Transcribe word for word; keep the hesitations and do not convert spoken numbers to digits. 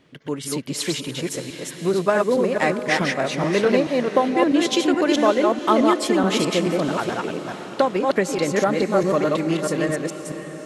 পরিস্থিতি সৃষ্টি হয়েছে। বুধবার রোমে এক সংবাদ সম্মেলনে পম্পেও নিশ্চিত করে বলেন, আমিও ছিলাম সেই টেলিফোন আলাপে। তবে প্রেসিডেন্ট ট্রাম্প এবং ভলোদিমির জেলেনস্কি